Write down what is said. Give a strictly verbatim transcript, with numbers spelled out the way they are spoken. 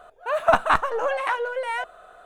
รู้แล้วรู้แล้ว